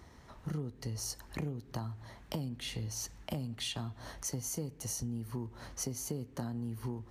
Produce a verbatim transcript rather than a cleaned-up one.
Rutes, ruta, anxious, anxia, se setes nivu, se seta nivu,